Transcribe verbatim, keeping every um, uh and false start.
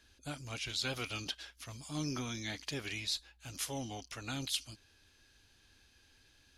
That much is evident from ongoing activities and formal pronouncement.